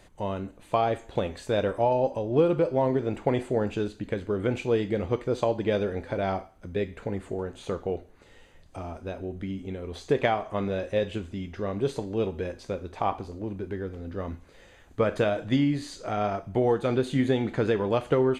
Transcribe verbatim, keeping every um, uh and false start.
on five planks that are all a little bit longer than twenty-four inches, because we're eventually going to hook this all together and cut out a big twenty-four inch circle uh, that will be, you know, it'll stick out on the edge of the drum just a little bit so that the top is a little bit bigger than the drum. But uh, these uh, boards I'm just using because they were leftovers.